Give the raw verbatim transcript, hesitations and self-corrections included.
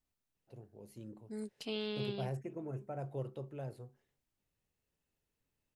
cuatro o cinco. Ok. Lo que pasa es que como es para corto plazo,